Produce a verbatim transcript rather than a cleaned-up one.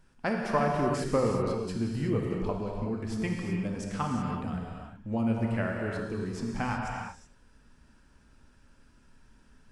I have tried to expose to the view of the public more distinctly than is commonly done one of the characters of the recent past.